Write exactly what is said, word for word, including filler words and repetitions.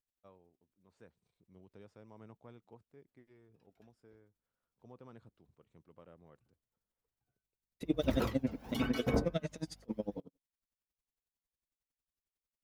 o, o no sé, me gustaría saber más o menos cuál es el coste que, o cómo se, cómo te manejas tú, por ejemplo, para moverte. Sí, bueno, en, en, en relación a esto es como